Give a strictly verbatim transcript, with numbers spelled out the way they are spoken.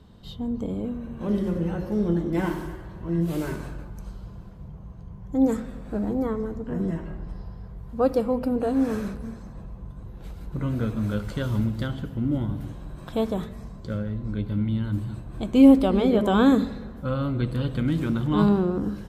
Scende. Ogni giorno mi racconto una gna, ogni giorno. Gna, rồi ở nhà mà tôi. Nhà. Bố chạy hú kêu đến nhà. Rồi người còn người kia họ muốn chán sẽ cũng mua. Kia chả? Trời, người chả mía làm sao? Ê, tí thôi cho mấy giờ tao á. Ờ, người chả cho mấy giờ tao không lo.